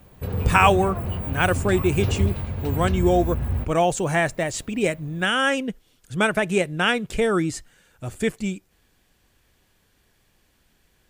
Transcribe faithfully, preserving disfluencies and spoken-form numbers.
power, not afraid to hit you, will run you over, but also has that speed. He had nine, as a matter of fact, he had nine carries of fifty